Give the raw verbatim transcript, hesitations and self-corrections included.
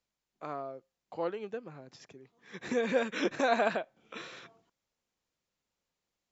Uh, quarreling with them? Uh, just kidding.